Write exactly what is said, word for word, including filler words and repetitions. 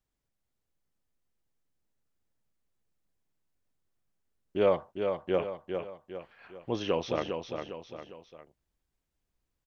Ja, ja, ja, ja, ja. Muss ich auch sagen. Muss ich auch sagen. Muss ich auch sagen.